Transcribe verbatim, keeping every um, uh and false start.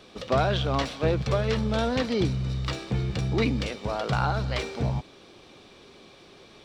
Pas, j'en ferai pas une maladie. Oui, mais voilà, réponds.